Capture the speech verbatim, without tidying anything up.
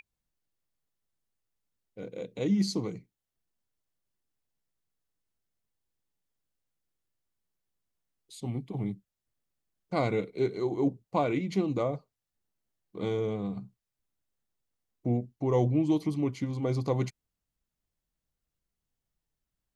É, é, é isso, velho. Sou muito ruim. Cara, eu, eu eu parei de andar ah, por, por alguns outros motivos, mas eu tava